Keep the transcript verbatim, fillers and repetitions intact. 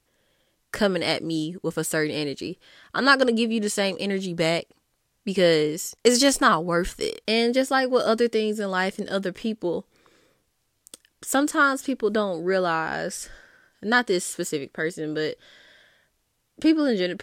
coming at me with a certain energy. I'm not going to give you the same energy back because it's just not worth it. And just like with other things in life and other people, sometimes people don't realize, not this specific person, but people in general,